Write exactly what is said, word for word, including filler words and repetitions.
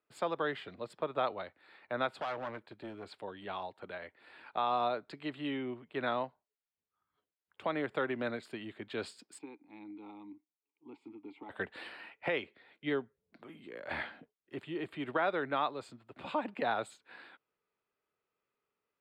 celebration. Let's put it that way. And that's why I wanted to do this for y'all today. Uh, to give you, you know, twenty or thirty minutes that you could just sit and um, listen to this record. Hey, you're if you if you'd rather not listen to the podcast,